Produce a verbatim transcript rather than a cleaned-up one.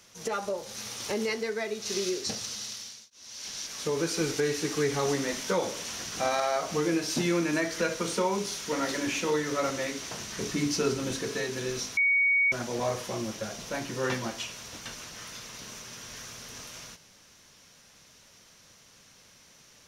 double, and then they're ready to be used. So this is basically how we make dough. Uh, we're going to see you in the next episodes when I'm going to show you how to make the pizzas, the miscatedres. I have a lot of fun with that. Thank you very much.